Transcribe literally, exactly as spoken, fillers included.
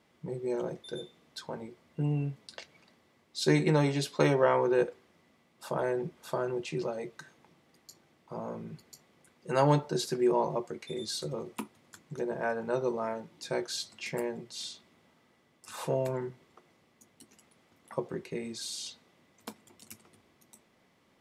Maybe I like the twenty. Mm. So you know, you just play around with it, find find what you like. Um, and I want this to be all uppercase, so I'm gonna add another line: text transform uppercase